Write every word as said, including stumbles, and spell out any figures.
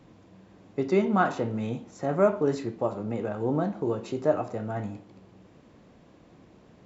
between March and May several police reports were made by women who were cheated of their money